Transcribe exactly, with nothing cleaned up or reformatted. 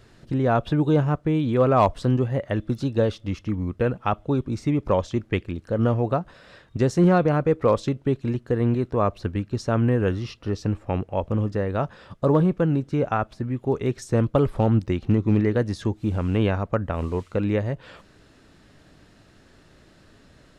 के लिए आप सभी को यहाँ पे ये वाला ऑप्शन जो है एलपीजी गैस डिस्ट्रीब्यूटर, आपको इसी भी प्रोसीड पे क्लिक करना होगा। जैसे ही आप यहाँ पे प्रोसीड पे क्लिक करेंगे तो आप सभी के सामने रजिस्ट्रेशन फॉर्म ओपन हो जाएगा और वहीं पर नीचे आप सभी को एक सैंपल फॉर्म देखने को मिलेगा जिसको कि हमने यहाँ पर डाउनलोड कर लिया है।